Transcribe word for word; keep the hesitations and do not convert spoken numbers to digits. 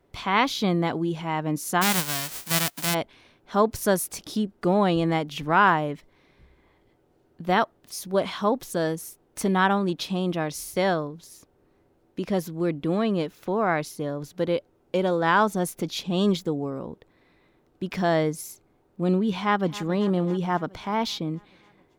passion that we have inside of us that that helps us to keep going, and that drive, that's what helps us to not only change ourselves because we're doing it for ourselves, but it, it allows us to change the world. Because when we have a dream and we have a passion,